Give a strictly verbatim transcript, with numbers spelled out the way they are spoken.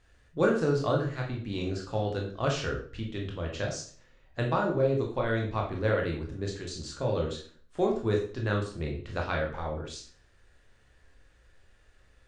What if those unhappy beings called an usher peeped into my chest, and by way of acquiring popularity with the mistress and scholars, forthwith denounced me to the higher powers?